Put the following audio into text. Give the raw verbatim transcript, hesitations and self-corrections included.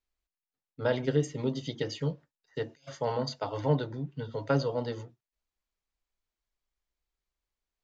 Malgré ces modifications, ses performances par vent debout ne sont pas au rendez-vous.